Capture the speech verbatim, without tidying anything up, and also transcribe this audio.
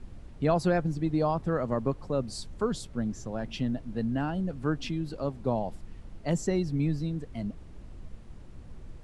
He also happens to be the author of our book club's first spring selection, The Nine Virtues of Golf, Essays, Musings, and